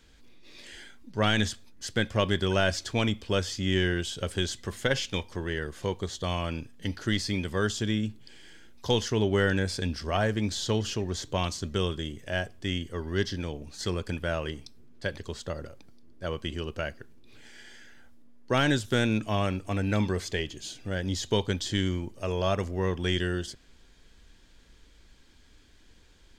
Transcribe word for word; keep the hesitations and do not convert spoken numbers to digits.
Brian has spent probably the last twenty plus years of his professional career focused on increasing diversity, cultural awareness, and driving social responsibility at the original Silicon Valley technical startup. That would be Hewlett Packard. Brian has been on, on a number of stages, right? And he's spoken to a lot of world leaders.